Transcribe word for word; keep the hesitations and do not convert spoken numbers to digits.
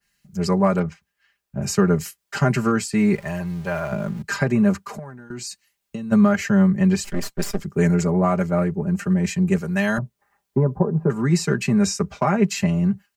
There's a lot of uh, sort of controversy and uh, cutting of corners in the mushroom industry specifically, and there's a lot of valuable information given there. The importance of researching the supply chain